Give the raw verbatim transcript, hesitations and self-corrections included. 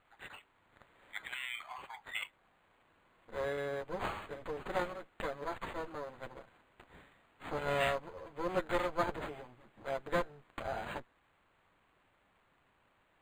أه بص انت قلت لي عمرك كان رحت شرم والغردقة، فبقول لك جرب واحدة فيهم بجد.